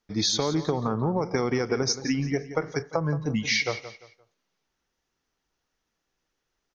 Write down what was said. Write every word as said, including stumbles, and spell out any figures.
di solito una nuova teoria delle stringhe perfettamente liscia.